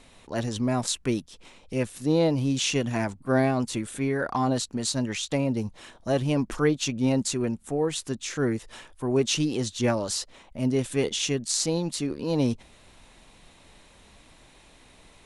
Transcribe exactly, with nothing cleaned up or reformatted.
let his mouth speak. If then he should have ground to fear honest misunderstanding, let him preach again to enforce the truth for which he is jealous. And if it should seem to any